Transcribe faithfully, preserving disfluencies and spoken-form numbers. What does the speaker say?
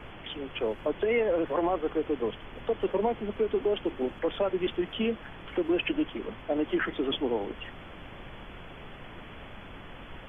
Нічого. Оце є формат закритого доступу. Тобто формат закритого доступу посади дійсно ті, хто ближче до тіла, а не ті, що це заслуговують.